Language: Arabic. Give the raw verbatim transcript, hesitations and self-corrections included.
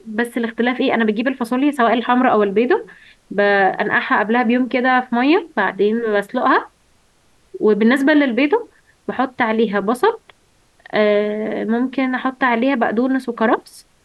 بس الاختلاف ايه، انا بجيب الفاصوليا سواء الحمراء او البيضة، بنقعها قبلها بيوم كده في مية، بعدين بسلقها. وبالنسبة للبيضة بحط عليها بصل، آه ممكن احط عليها بقدونس وكرفس